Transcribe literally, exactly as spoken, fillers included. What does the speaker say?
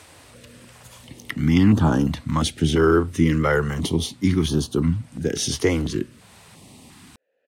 Mankind must preserve the environmental ecosystem that sustains it.